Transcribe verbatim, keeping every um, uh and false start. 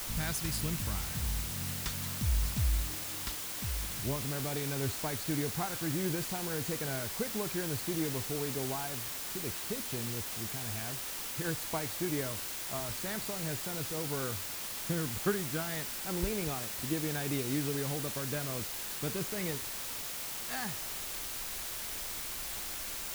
Capacity Slim Fry. Welcome everybody to another Spike Studio product review. This time we're going to take a quick look here in the studio before we go live to the kitchen, which we kind of have here at Spike Studio. Uh, Samsung has sent us over their pretty giant, I'm leaning on it to give you an idea. Usually we hold up our demos, but this thing is, eh,